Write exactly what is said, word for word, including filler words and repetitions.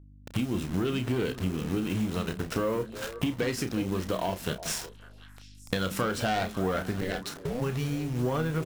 He was really good. He was really, he was under control. He basically was the offense in the first half, where I think they got twenty-one in the